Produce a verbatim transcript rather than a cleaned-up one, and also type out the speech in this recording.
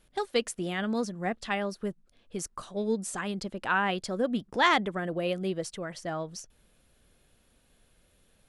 He'll fix the animals and reptiles with his cold scientific eye till they'll be glad to run away and leave us to ourselves.